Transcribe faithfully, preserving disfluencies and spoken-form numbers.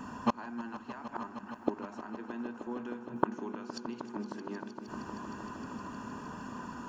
Noch einmal nach Japan, wo das angewendet wurde und wo das nicht funktioniert.